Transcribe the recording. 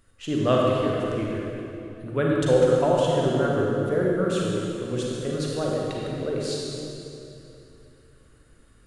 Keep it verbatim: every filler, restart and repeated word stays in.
She loved to hear of Peter, and Wendy told her all she could remember of the very nursery in which the famous flight had taken place.